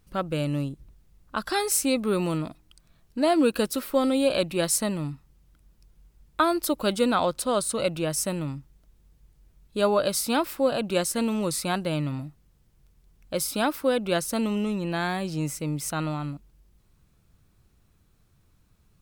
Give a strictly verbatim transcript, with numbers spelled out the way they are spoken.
pa bɛn no yi. Akansie bere mu no, na mmirikatufo no yɛ aduasanum. Anto Kwadwo na ɔtɔɔ so aduasanum. Yɛwɔ asuafo aduasanum wɔ suadan no mu. Asuafo aduasanum no nyinaa yi nsɛmmisa no ano.